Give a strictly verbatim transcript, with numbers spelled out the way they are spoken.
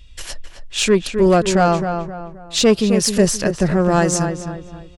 shrieked Bulatrao, shaking his fist at the horizon.